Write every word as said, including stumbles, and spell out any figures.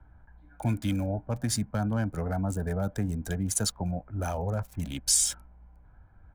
Continuó participando en programas de debate y entrevistas como "La Hora Phillips".